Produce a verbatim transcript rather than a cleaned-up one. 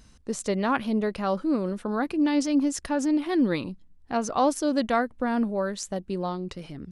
This did not hinder Calhoun from recognizing his cousin Henry as also the dark brown horse that belonged to him.